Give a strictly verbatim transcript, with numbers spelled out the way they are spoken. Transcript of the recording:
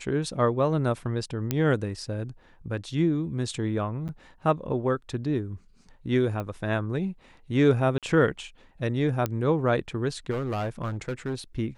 pictures are well enough for Mister Muir, they said, but you, Mister Young, have a work to do. You have a family, you have a church, and you have no right to risk your life on treacherous peaks